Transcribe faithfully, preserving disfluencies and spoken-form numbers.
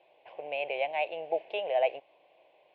คุณเมย์เดี๋ยวยังไงอิงบุ๊กกิ้งหรืออะไรอิง